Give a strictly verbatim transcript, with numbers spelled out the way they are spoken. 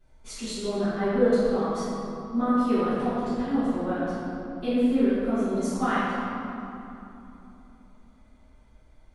Excuse me, Lorna, I will talk a lot. Mark you, I thought it a powerful word. Interfere with causing you disquiet.